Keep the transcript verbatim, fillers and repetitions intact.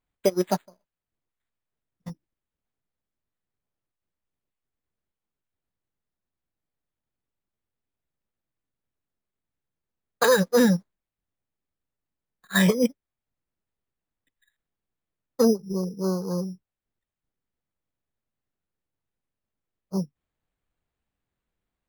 て良さそう。うん。うんうん。はい。うんうんうんうん。うん。